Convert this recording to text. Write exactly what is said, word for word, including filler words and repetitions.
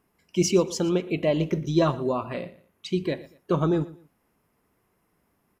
किसी ऑप्शन में इटैलिक दिया हुआ है, ठीक है, तो हमें